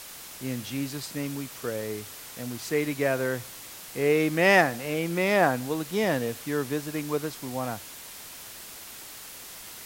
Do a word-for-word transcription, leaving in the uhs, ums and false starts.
In Jesus' name we pray, and we say together, amen, amen. Well, again, if you're visiting with us, we want to